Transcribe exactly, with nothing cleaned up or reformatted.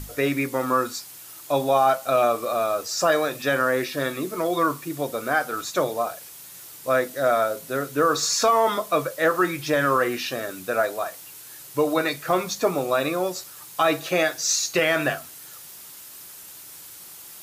baby boomers, a lot of uh, silent generation, even older people than that that are still alive. Like, uh, there, there are some of every generation that I like. But when it comes to millennials, I can't stand them.